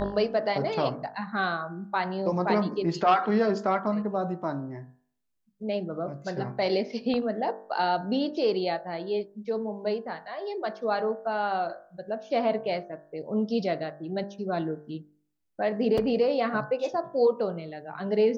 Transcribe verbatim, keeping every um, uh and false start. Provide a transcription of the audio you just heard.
मुंबई पता है ना अच्छा। एक, हाँ पानी तो पानी के मतलब लिए। स्टार्ट हुई है, स्टार्ट होने के बाद ही पानी है? नहीं बाबा, अच्छा। मतलब पहले से ही, मतलब बीच एरिया था ये। जो मुंबई था ना, ये मछुआरों का मतलब शहर कह सकते हो, उनकी जगह थी मच्छी वालों की। पर धीरे धीरे यहाँ पे कैसा अच्छा। पोर्ट होने लगा, अंग्रेज